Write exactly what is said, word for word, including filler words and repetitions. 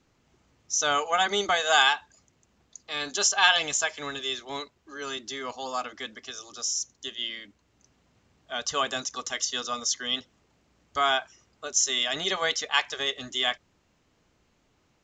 So what I mean by that, and just adding a second one of these won't really do a whole lot of good because it'll just give you uh, two identical text fields on the screen. But let's see, I need a way to activate and deactivate.